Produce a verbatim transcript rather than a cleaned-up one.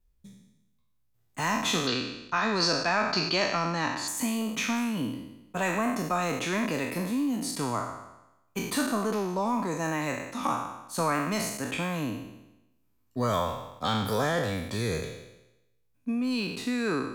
Actually, I was about to get on that same train, but I went to buy a drink at a convenience store. It took a little longer than I had thought, so I missed the train. Well, I'm glad you did. Me too.